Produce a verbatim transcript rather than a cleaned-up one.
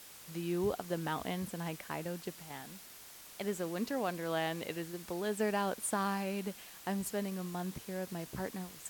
view of the mountains in Hokkaido, Japan. It is a winter wonderland. It is a blizzard outside. I'm spending a month here with my partner. It was